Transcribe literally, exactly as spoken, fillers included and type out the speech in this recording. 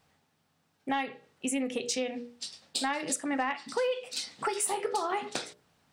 No, he's in the kitchen. No, he's coming back. Quick, quick, say goodbye.